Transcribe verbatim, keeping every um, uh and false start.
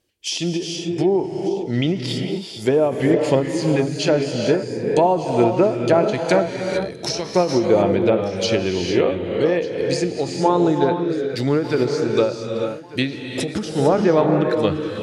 Şimdi bu minik veya büyük fantezinin içerisinde bazıları da gerçekten kuşaklar boyu devam eden şeyler oluyor. Ve bizim Osmanlı ile Cumhuriyet arasında bir kopuş mu var, devamlılık mı?